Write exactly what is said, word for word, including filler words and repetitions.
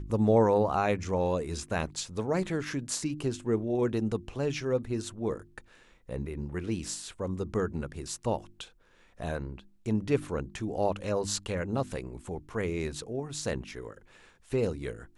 The moral I draw is that the writer should seek his reward in the pleasure of his work and in release from the burden of his thought, and, indifferent to aught else, care nothing for praise or censure, failure